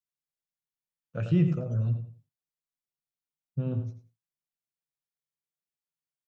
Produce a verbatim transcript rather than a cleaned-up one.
أكيد طبعا. مم.